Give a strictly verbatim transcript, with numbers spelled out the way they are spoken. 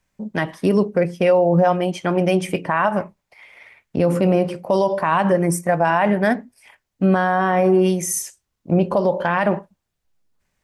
naquilo, porque eu realmente não me identificava, e eu fui meio que colocada nesse trabalho, né? Mas me colocaram